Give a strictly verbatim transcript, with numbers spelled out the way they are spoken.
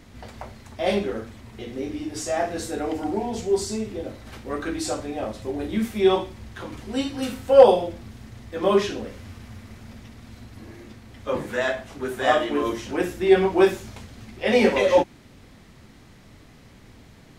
Anger, it may be the sadness that overrules, we'll see, you know, or it could be something else. But when you feel completely full emotionally, of that, with that uh, emotion, with, with the with any emotion.